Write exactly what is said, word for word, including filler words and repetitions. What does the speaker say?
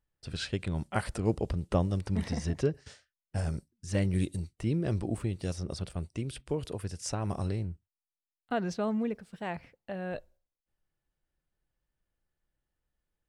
de verschrikking om achterop op een tandem te moeten zitten. Um, zijn jullie een team en beoefen jullie dat als een soort van teamsport of is het samen alleen? Oh, dat is wel een moeilijke vraag. Uh,